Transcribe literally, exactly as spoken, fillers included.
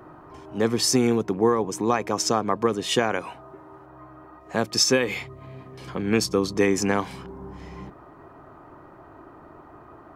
never seeing what the world was like outside my brother's shadow. Have to say, I miss those days now.